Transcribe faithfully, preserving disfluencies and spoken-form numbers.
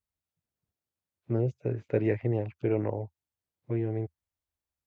No, esta- estaría genial, pero no, obviamente.